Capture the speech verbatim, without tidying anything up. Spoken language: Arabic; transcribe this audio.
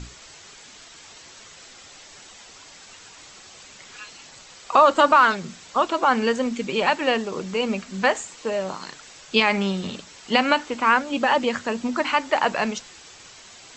اه طبعا. اه طبعا لازم تبقي قابلة اللي قدامك، بس آه، يعني لما بتتعاملي بقى بيختلف. ممكن حد ابقى مش